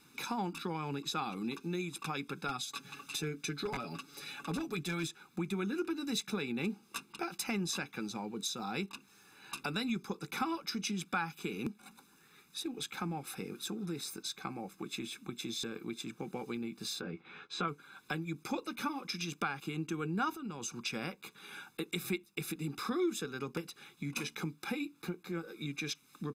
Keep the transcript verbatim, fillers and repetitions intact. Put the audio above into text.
can't dry on its own. It needs paper dust to, to dry on. And what we do is we do a little bit of this cleaning, about ten seconds I would say, and then you put the cartridges back in. See what's come off here? It's all this that's come off, which is which is uh, which is what, what we need to see. So, and you put the cartridges back in, do another nozzle check. If it if it improves a little bit, you just compete. You just